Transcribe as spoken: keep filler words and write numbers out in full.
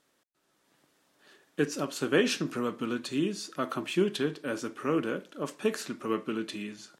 Its observation probabilities are computed as a product of pixel probabilities.